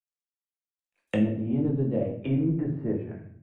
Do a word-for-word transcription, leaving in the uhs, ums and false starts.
And at the end of the day, any decision